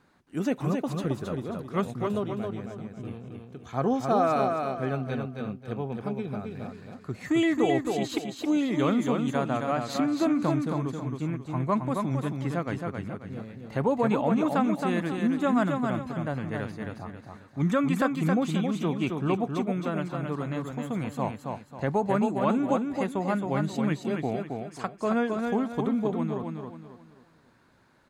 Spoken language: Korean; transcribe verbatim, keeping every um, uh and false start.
요새 광역버스 처리더라고요. 그런 놀이 많이 해서 과로사 관련된 대법원 판결이 나왔네요. 그 휴일도 없이 십구 일 연속 일하다가 심근경색으로 숨진 관광버스 운전 기사가 있거든요. 대법원이 업무상무죄를 인정하는 그런 판단을 내렸습니다. 운전기사 김모 씨 유족이 근로복지공단을 상대로 낸 소송에서 대법원이 원고 패소한 원심을 깨고 사건을 서울고등법원으로